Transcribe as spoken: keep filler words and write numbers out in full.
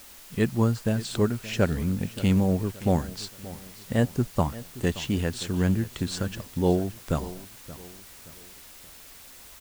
It was that sort of shuddering that came over Florence at the thought that she had surrendered to such a low fellow.